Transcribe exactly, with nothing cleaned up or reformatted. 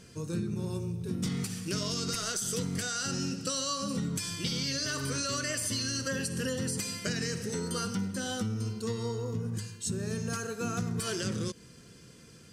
Del monte no da su canto, ni las flores silvestres perfuman tanto. Se largaba la ropa.